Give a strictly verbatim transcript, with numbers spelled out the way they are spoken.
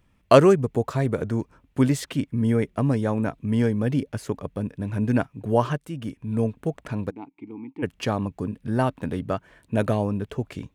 ꯑꯔꯣꯏꯕ ꯄꯣꯛꯈꯥꯏꯕ ꯑꯗꯨ ꯄꯨꯂꯤꯁꯀꯤ ꯃꯤꯑꯣꯏ ꯑꯃ ꯌꯥꯎꯅ ꯃꯤꯑꯣꯏ ꯃꯔꯤ ꯑꯁꯣꯛ ꯑꯄꯟ ꯅꯪꯍꯟꯗꯨꯅ ꯒꯨꯋꯥꯍꯥꯇꯤꯒꯤ ꯅꯣꯡꯄꯣꯛ ꯊꯪꯕꯗ ꯀꯤꯂꯣꯃꯤꯇꯔ ꯆꯥꯝꯃ ꯀꯨꯟ ꯂꯥꯞꯅ ꯂꯩꯕ ꯅꯥꯒꯥꯎꯟꯗ ꯊꯣꯛꯈꯤ꯫